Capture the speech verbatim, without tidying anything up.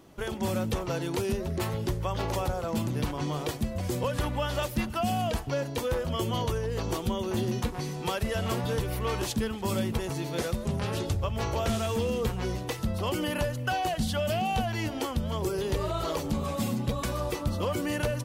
Embora dólar we, vamos parar aonde mamá. Hoje o Kwanza ficou perto, e mamá we, mamá we. Maria não quer flores, quer embora e desce Veracruz. Vamos parar aonde? Só me resta chorar e mamá we. Só me resta